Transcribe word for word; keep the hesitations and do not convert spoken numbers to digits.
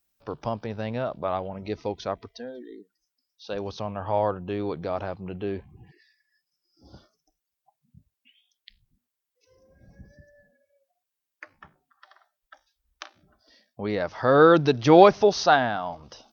or pump anything up, but I want to give folks opportunity, say what's on their heart, or do what God have them to do. We have heard the joyful sound.